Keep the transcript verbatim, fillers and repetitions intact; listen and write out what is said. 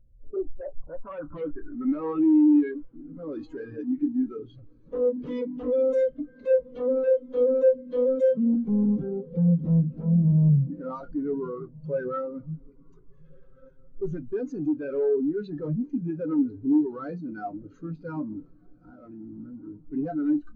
That's how I approach it. The melody, the melody straight ahead. You can do those. You can octave over, play around. Was it Benson did that old years ago? I think he did that on his Blue Horizon album, the first album. I don't even remember, but he had a nice